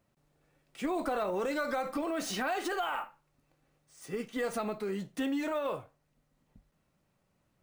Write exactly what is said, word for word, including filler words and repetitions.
今日から俺が学校の支配者だ。関谷様と言ってみろ。